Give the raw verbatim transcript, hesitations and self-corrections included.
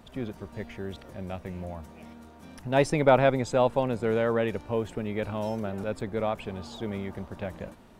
Just use it for pictures and nothing more. The nice thing about having a cell phone is they're there ready to post when you get home, and that's a good option, assuming you can protect it.